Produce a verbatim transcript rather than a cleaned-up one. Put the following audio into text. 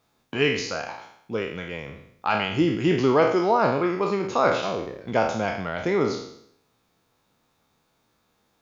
big sack late in the game. I mean, he he blew right through the line. He wasn't even touched. Oh, yeah. And got to McNamara. I think it was